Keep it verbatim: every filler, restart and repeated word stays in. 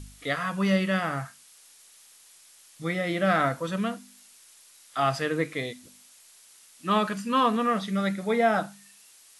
que, ah, voy a ir a, voy a ir a, ¿cómo se llama? A hacer de que, no, que, no, no, no, sino de que voy a,